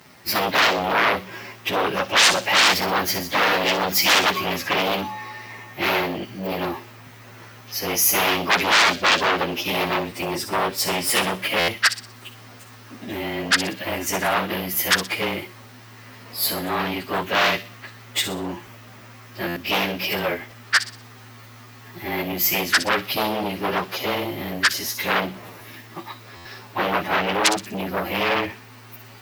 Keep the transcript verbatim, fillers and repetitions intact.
Some Colorado. Joey got picks up pads, he wants his dog, he wants to see everything is green. And, you know, so he's saying, go to the golden key and everything is good. So he said, okay. And you exit out and he said, okay. So now you go back to the game killer. And you see it's working, you go okay, and it's just going one more time loop, and you go here.